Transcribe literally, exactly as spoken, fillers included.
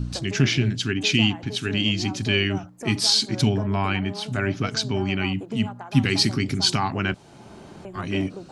It's nutrition. It's really cheap. It's really easy to do. It's it's all online. It's very flexible. You know, you you, you basically can start whenever. Right here.